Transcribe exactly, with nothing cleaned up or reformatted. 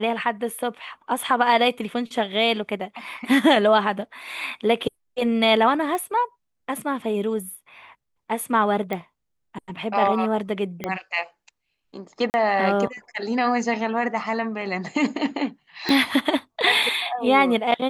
ليها لحد الصبح، اصحى بقى الاقي التليفون شغال وكده لوحده. لكن لو انا هسمع، اسمع فيروز، اسمع وردة. انا بحب اه، اغاني وردة جدا. وردة. انت كده كده اه. تخلينا هو شغال وردة حالا بالا. بحب يعني قوي. الاغاني